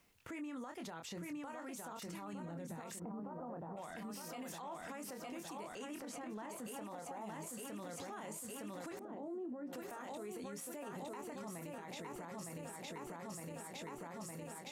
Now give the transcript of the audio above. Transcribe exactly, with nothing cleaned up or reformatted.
Premium luggage options, premium buttery soft Italian leather bags, and it's all priced at fifty to eighty percent less than similar brands. Similar plus, similar only worth the factories that you save into ethical manufacturing, ethical manufacturing, ethical manufacturing, ethical manufacturing.